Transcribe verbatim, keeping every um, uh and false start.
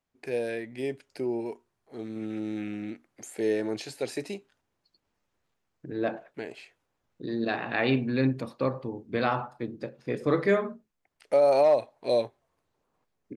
انت جبته أمم، في مانشستر سيتي. لا. ماشي. اللعيب اللي انت اخترته بيلعب في الد... في افريقيا. اه اه اه.